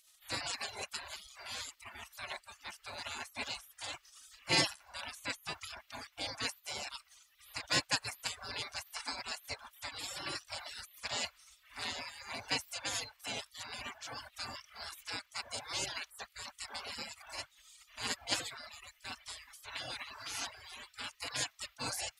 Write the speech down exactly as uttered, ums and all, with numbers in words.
Positive